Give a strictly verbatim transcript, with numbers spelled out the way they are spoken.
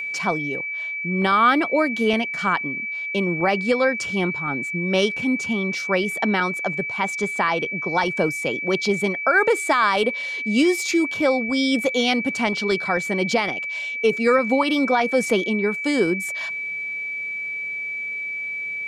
tell you, non-organic cotton in regular tampons may contain trace amounts of the pesticide glyphosate, which is an herbicide used to kill weeds and potentially carcinogenic. If you're avoiding glyphosate in your foods,